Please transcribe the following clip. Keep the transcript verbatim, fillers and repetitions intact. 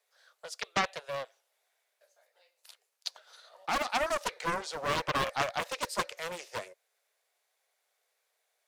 let's get back to the... I don't, I don't know if it goes away, but I, I, I think it's like anything.